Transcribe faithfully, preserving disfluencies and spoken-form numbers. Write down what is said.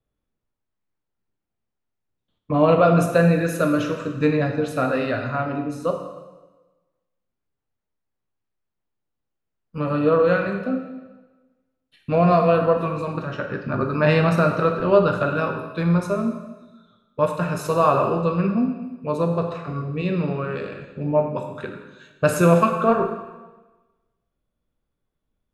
ما هو انا بقى مستني لسه اما اشوف الدنيا هترسى على ايه، يعني هعمل ايه بالظبط. نغيره يعني انت؟ ما هو انا هغير برضه النظام بتاع شقتنا، بدل ما هي مثلا تلات اوض اخليها اوضتين مثلا، وافتح الصالة على اوضة منهم، واظبط حمامين و... ومطبخ وكده. بس بفكر.